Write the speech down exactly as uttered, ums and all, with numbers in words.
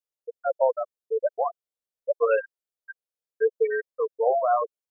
That's all that we did at once. But the rollout